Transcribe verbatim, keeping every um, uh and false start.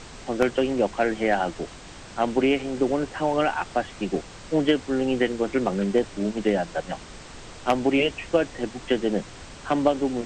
건설적인 역할을 해야 하고 안보리의 행동은 상황을 악화시키고 통제불능이 되는 것을 막는 데 도움이 돼야 한다며 안보리의 추가 대북 제재는 한반도